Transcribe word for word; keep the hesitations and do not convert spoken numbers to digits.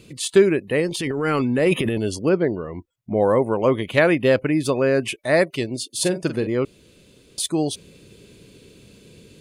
student dancing around naked in his living room. Moreover, Logan County deputies allege Adkins sent the video to schools.